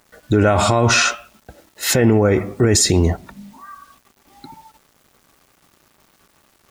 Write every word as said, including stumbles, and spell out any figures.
de la Roush Fenway Racing.